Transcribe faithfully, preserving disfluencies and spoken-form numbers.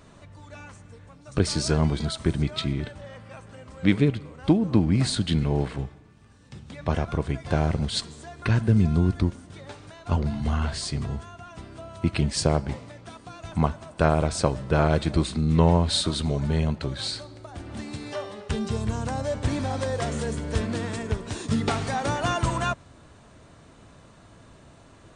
Precisamos nos permitir viver tudo isso de novo para aproveitarmos cada minuto ao máximo e, quem sabe, matar a saudade dos nossos momentos.